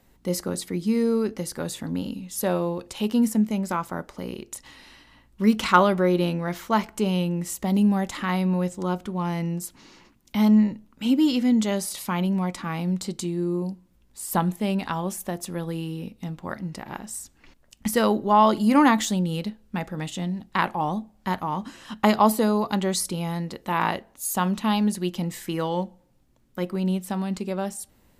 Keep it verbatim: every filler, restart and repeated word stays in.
This goes for you. This goes for me. So taking some things off our plate, recalibrating, reflecting, spending more time with loved ones, and maybe even just finding more time to do something else that's really important to us. So while you don't actually need my permission at all, at all, I also understand that sometimes we can feel like we need someone to give us